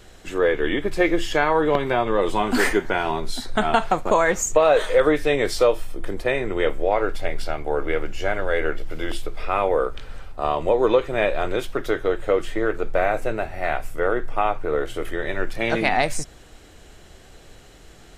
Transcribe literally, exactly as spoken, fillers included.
refrigerator. You could take a shower going down the road as long as there's good balance. Uh, of course. But, but everything is self-contained. We have water tanks on board. We have a generator to produce the power. Um, what we're looking at on this particular coach here, the bath and a half, very popular. So if you're entertaining... Okay, I